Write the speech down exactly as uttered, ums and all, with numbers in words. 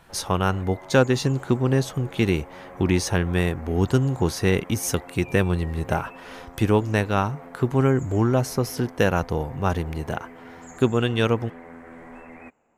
선한 목자 되신 그분의 손길이 우리 삶의 모든 곳에 있었기 때문입니다. 비록 내가 그분을 몰랐었을 때라도 말입니다. 그분은 여러분